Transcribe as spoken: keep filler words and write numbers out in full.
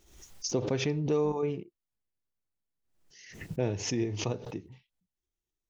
Sto facendo... i- Eh sì, infatti.